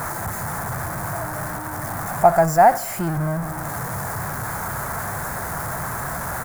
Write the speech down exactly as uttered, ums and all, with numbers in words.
показать фильмы